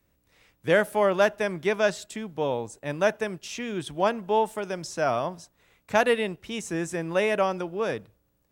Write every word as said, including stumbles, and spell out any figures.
Therefore let them give us two bulls, and let them choose one bull for themselves, cut it in pieces, and lay it on the wood.